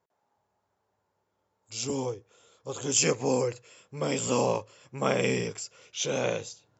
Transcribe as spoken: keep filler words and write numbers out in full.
джой отключи пульт мейзу мx шесть